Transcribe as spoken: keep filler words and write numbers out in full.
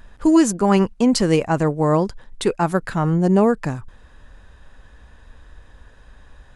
who is going into the other world to overcome the Norka.